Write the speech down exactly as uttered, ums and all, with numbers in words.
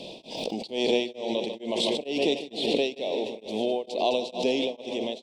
Om twee redenen, omdat ik weer mag spreken. Ik mag spreken over het woord, alles delen wat ik in mijn